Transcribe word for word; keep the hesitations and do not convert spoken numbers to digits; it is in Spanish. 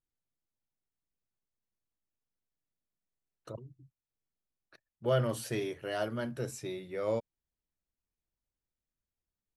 Bueno, sí, realmente sí. Yo